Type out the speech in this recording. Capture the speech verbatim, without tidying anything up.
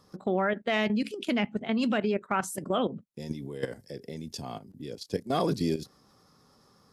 core, then you can connect with anybody across the globe. Anywhere, at any time. Yes. Technology is